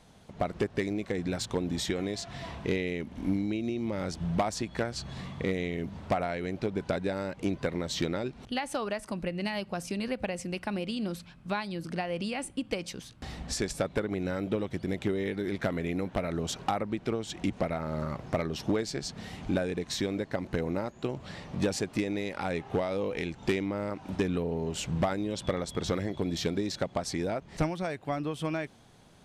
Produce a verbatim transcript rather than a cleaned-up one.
parte técnica y las condiciones eh, mínimas básicas eh, para eventos de talla internacional. Las obras comprenden adecuación y reparación de camerinos, baños, graderías y techos. Se está terminando lo que tiene que ver el camerino para los árbitros y para, para los jueces, la dirección de campeonato, ya se tiene adecuado el tema de los baños para las personas en condición de discapacidad. Estamos adecuando zona de